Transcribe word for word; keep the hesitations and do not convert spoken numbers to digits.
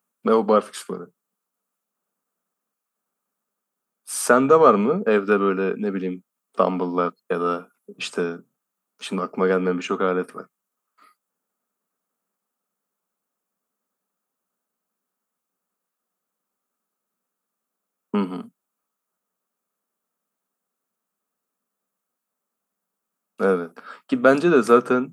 Ne o barfix böyle. Sende var mı evde böyle ne bileyim dumbbell'lar ya da işte şimdi aklıma gelmeyen birçok alet var. Hı hı. Evet. Ki bence de zaten